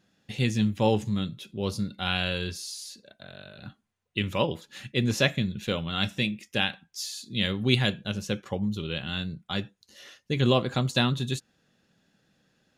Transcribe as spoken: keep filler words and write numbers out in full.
his involvement wasn't as uh, involved in the second film. And I think that, you know, we had, as I said, problems with it. And I think a lot of it comes down to just